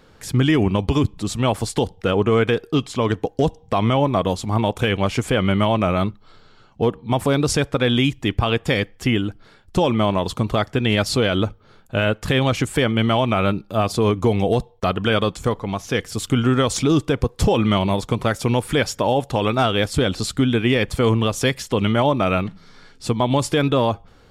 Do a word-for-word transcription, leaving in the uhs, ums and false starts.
miljoner brutto som jag har förstått det, och då är det utslaget på åtta månader som han har trehundratjugofem i månaden. Och man får ändå sätta det lite i paritet till tolv månaders kontrakten i S H L. Eh, trehundratjugofem i månaden, alltså gånger åtta, det blir då två komma sex. Så skulle du då sluta på tolv månaders kontrakt som de flesta avtalen är i S H L, så skulle det ge tvåhundrasexton i månaden. Så man måste ändå